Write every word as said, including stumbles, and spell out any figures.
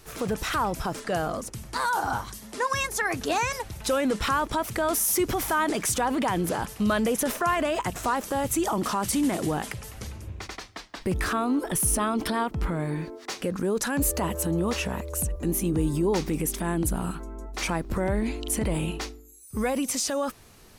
for the Powerpuff Girls. Ugh! No answer again? Join the Powerpuff Girls Superfan Extravaganza, Monday to Friday at five thirty on Cartoon Network. Become a SoundCloud Pro. Get real-time stats on your tracks and see where your biggest fans are. Try Pro today. Ready to show off